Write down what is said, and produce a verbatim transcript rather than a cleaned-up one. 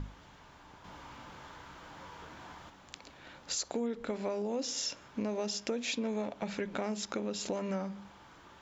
сколько волос на восточного африканского слона